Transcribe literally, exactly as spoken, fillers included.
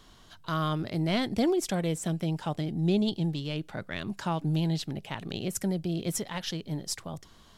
Um, and then, then we started something called the mini M B A program called Management Academy. It's going to be, it's actually in its twelfth.